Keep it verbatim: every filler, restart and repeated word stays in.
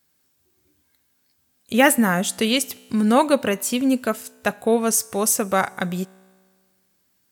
Я знаю, что есть много противников такого способа объяснения.